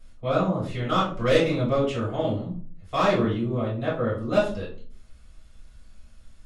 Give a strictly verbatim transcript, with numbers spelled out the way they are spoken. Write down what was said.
Well, if you're not bragging about your home, if I were you, I'd never have left it.